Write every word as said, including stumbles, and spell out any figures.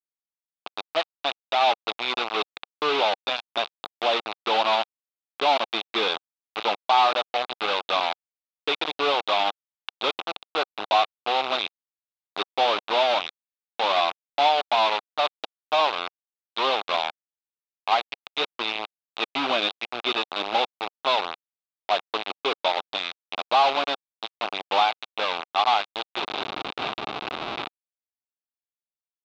South Bonita with crew, all things places going on. It's going to be good. We're going to fire it up on the grill zone. Taking the grill zone, looking at the description box for a link as far as drawing for a small model custom color grill zone. I can get these, if you win it, you can get it in multiple colors, like for your football team. If I win it, it's going to be black and gold. All right,